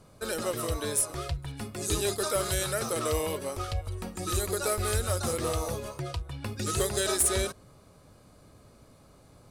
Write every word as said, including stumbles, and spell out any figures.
Never found this. You got a man at all over. You got a man at all over. You can get it said.